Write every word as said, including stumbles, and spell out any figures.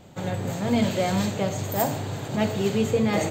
నేను diamond caste sir, నాకు EBC